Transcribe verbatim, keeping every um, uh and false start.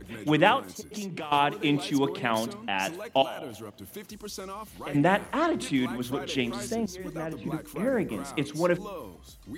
without taking God into account at all. And that attitude was what James is saying. It's an attitude of arrogance. It's one of